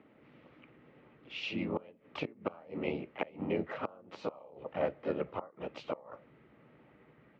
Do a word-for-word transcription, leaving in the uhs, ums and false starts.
She went to buy me a new console at the department store.